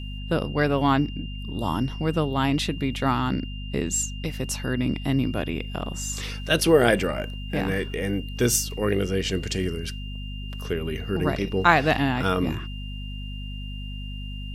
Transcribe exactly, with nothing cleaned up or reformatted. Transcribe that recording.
the where the lawn lawn where the line should be drawn is if it's hurting anybody else. That's where I draw it. Yeah. And it, and this organization in particular is clearly hurting right. people. I, the, and I, um, yeah.